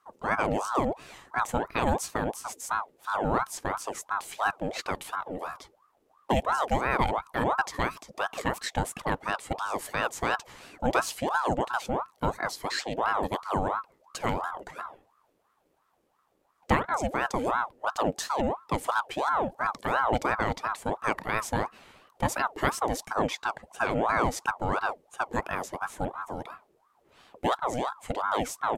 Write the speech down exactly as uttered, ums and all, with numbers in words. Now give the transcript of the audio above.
ein bisschen und vom einundzwanzigsten vierundzwanzigsten vierten stattfinden wird. Halten Sie gerade in Anbetracht der Kraftstoffknappheit für diese Freizeit und dass viele Jugendlichen auch aus verschiedenen Regionen teilnehmen können. Danken Sie weiterhin mit dem Team der Philippinen und allen Mitarbeitern von Pacasa, dass ein passendes Grundstück für ein neues Gebäude für Pacasa gefunden wurde. Beten Sie für die nächsten